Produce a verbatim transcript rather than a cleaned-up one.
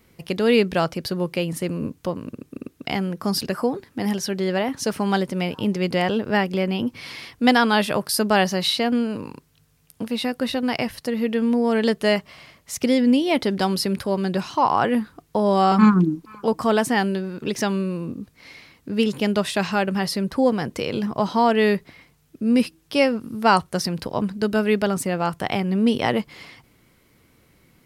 Då är det ju bra tips att boka in sig på en konsultation med en hälsorådgivare. Så får man lite mer individuell vägledning. Men annars också bara så här, känn, försök att känna efter hur du mår. Och lite skriv ner typ de symptomen du har. Och, mm. och kolla sen liksom, vilken dosha hör de här symptomen till. Och har du mycket vata-symptom, då behöver du balansera vata ännu mer.